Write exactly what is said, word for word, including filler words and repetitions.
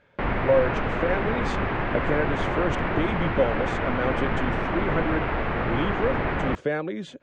Large families. Canada's first baby bonus amounted to three hundred livres to families